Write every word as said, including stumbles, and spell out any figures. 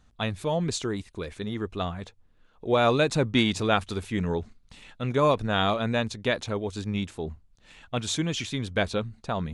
I informed Mister Heathcliff, and he replied, "Well, let her be till after the funeral, and go up now and then to get her what is needful, and as soon as she seems better, tell me."